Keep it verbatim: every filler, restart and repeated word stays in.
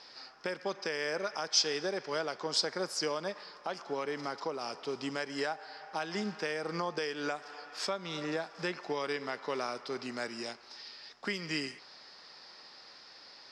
per poter accedere poi alla consacrazione al cuore immacolato di Maria, all'interno della famiglia del cuore immacolato di Maria. Quindi